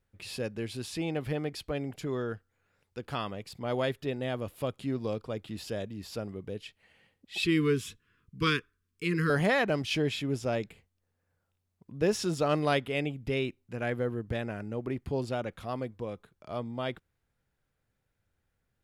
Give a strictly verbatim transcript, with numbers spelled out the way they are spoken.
Like you said, there's a scene of him explaining to her the comics. My wife didn't have a fuck you look, like you said, you son of a bitch. She was, but in her head, I'm sure she was like, this is unlike any date that I've ever been on. Nobody pulls out a comic book. Uh, Mike